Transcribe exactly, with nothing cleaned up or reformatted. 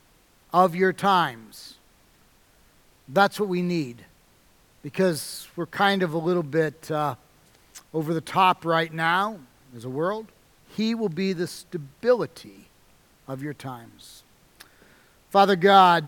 of your times. That's what we need, because we're kind of a little bit uh, over the top right now as a world. He will be the stability of your times. Father God,